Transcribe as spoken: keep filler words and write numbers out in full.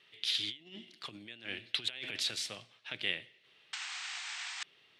긴 겉면을 두 장에 걸쳐서 하게